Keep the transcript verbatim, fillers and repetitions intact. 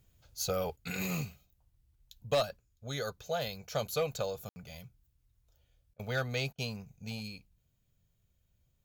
So, but we are playing Trump's own telephone game, and we're making the